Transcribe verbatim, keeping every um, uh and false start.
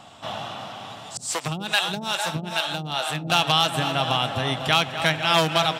सुभान अल्लाह सुभान अल्लाह, जिंदाबाद जिंदाबाद। भाई क्या कहना उमर